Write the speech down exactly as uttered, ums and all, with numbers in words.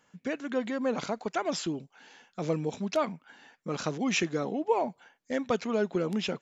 פט וגרגר מלח, רק אותם אסור, אבל מוח מותר. אבל חברוי שגרו בו, הם פטרו לה לכולם,